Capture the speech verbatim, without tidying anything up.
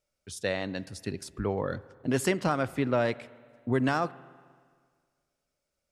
understand and to still explore. And at the same time, I feel like we're now